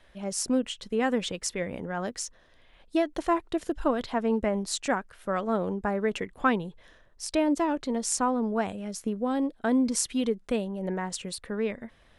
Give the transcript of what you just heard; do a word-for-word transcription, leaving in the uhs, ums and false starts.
has smooched the other Shakespearean relics, yet the fact of the poet having been struck for a loan by Richard Quiney stands out in a solemn way as the one undisputed thing in the master's career.